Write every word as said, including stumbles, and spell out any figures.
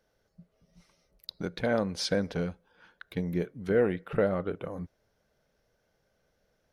The town centre can get very crowded on